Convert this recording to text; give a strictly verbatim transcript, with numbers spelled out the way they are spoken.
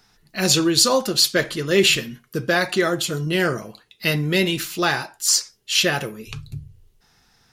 As a result of speculation, the backyards are narrow and many flats shadowy.